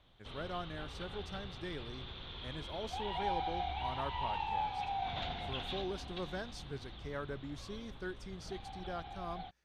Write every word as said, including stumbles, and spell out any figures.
is read on air several times daily and is also available on our podcast. For a full list of events, visit K R W C thirteen sixty dot com